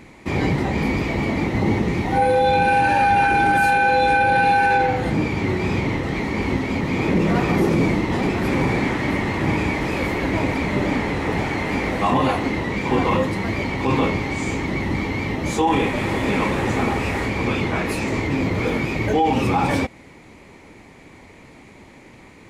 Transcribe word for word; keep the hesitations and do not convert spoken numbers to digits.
まもなく小鳥、小鳥、宗谷においでのお客様、お取り換えです。ホームは